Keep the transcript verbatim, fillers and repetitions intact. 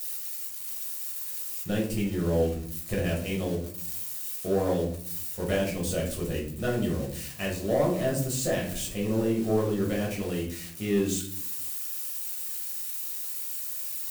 nineteen-year-old can have anal, oral, or vaginal sex with a nine-year-old. As long as the sex, anally, orally, or vaginally, is